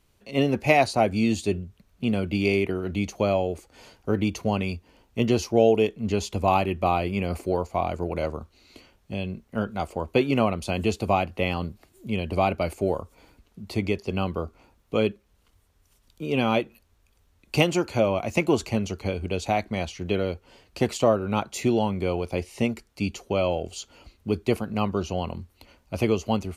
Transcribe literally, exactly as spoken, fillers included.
And in the past, I've used a, you know, D eight or a D twelve or a D twenty and just rolled it and just divided by, you know, four or five or whatever. And, or not four, but you know what I'm saying? Just divide it down, you know, divide it by four to get the number. But, you know, I, Kenzerco, I think it was Kenzerco who does Hackmaster, did a Kickstarter not too long ago with, I think, D twelves with different numbers on them. I think it was one through